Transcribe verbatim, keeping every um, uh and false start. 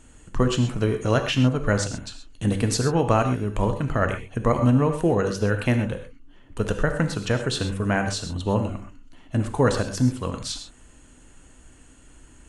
approaching for the election of a president, and a considerable body of the Republican Party had brought Monroe forward as their candidate, but the preference of Jefferson for Madison was well known, and of course had its influence.